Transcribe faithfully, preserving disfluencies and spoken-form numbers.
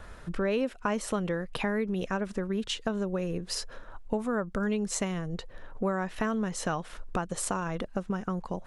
Brave Icelander carried me out of the reach of the waves, over a burning sand, where I found myself by the side of my uncle.